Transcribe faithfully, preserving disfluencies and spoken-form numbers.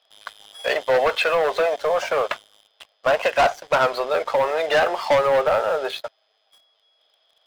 ای بابا چرا اوضاع اینطور شد؟ من که قصد به هم زدن کانون گرم خانواده رو نداشتم.